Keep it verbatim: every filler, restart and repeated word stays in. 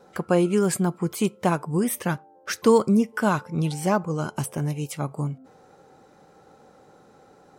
появилась на пути так быстро, что никак нельзя было остановить вагон.